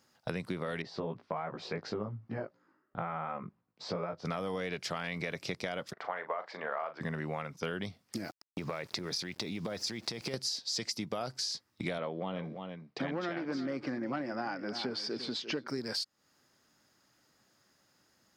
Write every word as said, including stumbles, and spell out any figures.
I think we've already sold five or six of them. Yep. Um, so that's another way to try and get a kick at it for twenty bucks, and your odds are going to be one in thirty. Yeah. You buy two or three, t- you buy three tickets, sixty bucks. You got a one in one in ten. And we're chance. Not even making any money on that. It's just, it's just strictly this.